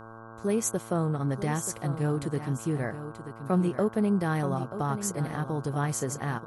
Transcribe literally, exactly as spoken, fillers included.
Place the phone on the desk and go to the computer. From the opening dialog box in Apple Devices app,